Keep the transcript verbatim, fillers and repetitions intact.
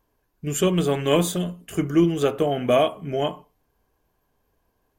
Nous sommes en noces, Trublot nous attend en bas, moi…